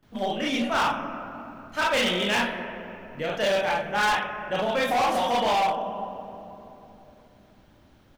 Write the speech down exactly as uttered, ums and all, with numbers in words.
ผมได้ยินเปล่าถ้าเป็นอย่างนี้นะเดี๋ยวเจอกันได้เดี๋ยวผมไปฟ้องสคบ